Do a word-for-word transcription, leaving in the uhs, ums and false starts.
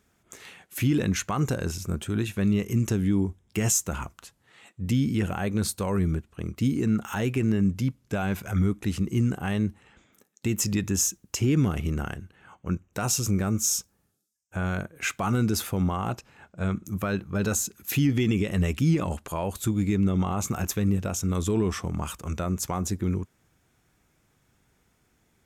Viel entspannter ist es natürlich, wenn ihr Interviewgäste habt, die ihre eigene Story mitbringen, die einen eigenen Deep Dive ermöglichen in ein dezidiertes Thema hinein. Und das ist ein ganz äh, spannendes Format, äh, weil, weil das viel weniger Energie auch braucht, zugegebenermaßen, als wenn ihr das in einer Soloshow macht und dann zwanzig Minuten